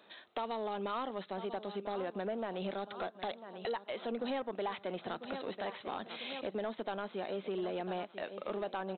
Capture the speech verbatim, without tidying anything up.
tavallaan mä arvostan tavallaan sitä tosi paljon, että me mennään niihin ratka- tai lä- se on niin kuin helpompi lähteä niistä ratkaisuista, eikö vaan? Että me nostetaan asia esille ja me ruvetaan niin